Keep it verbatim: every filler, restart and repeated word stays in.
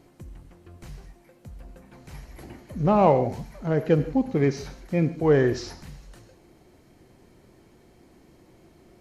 Now I can put this in place.